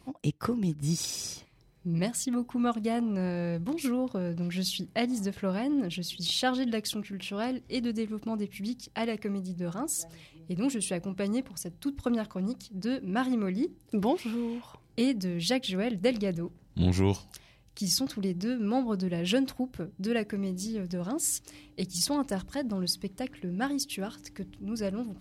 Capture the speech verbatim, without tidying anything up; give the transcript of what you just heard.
et comédie. Merci beaucoup Morgane. Euh, bonjour, euh, donc je suis Alice de Florenne, je suis chargée de l'action culturelle et de développement des publics à la Comédie de Reims. Et donc je suis accompagnée pour cette toute première chronique de Marie Molly. Bonjour. Et de Jacques-Joël Delgado. Bonjour. Qui sont tous les deux membres de la jeune troupe de la Comédie de Reims et qui sont interprètes dans le spectacle Marie Stuart que nous allons vous